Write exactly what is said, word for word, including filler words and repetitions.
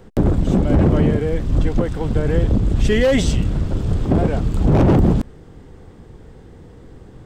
Szmery, bajery, ciepłe kołdery, się jeździ. Dobra.